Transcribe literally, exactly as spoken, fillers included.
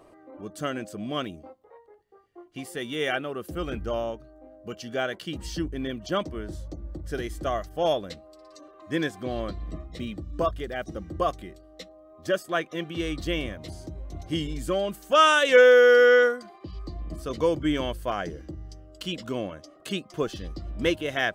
will turn into money. He said, yeah, I know the feeling, dog, but you gotta keep shooting them jumpers till they start falling. Then it's gonna be bucket after bucket. Just like N B A Jams. He's on fire. So go be on fire. Keep going, keep pushing, make it happen.